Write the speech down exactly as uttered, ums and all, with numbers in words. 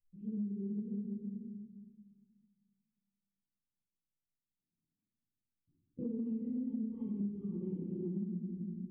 รู้ไหมเรื่องนั้นกลายเป็นข่าวใหญ่เลยนะ